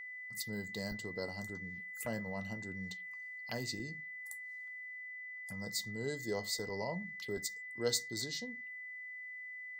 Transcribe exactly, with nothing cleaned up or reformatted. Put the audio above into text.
let's move down to about one hundred, frame one hundred eighty, and let's move the offset along to its rest position.